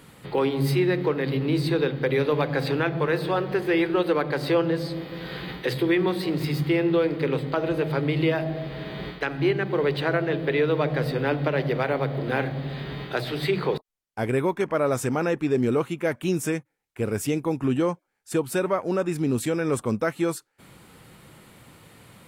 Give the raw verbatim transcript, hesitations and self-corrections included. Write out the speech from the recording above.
Coincide con el inicio del periodo vacacional, por eso antes de irnos de vacaciones estuvimos insistiendo en que los padres de familia también aprovecharan el periodo vacacional para llevar a vacunar a sus hijos. Agregó que para la semana epidemiológica quince, que recién concluyó, se observa una disminución en los contagios